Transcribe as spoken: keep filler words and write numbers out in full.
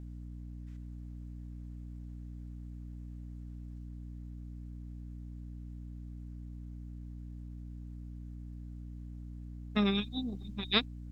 Hmm, mhm.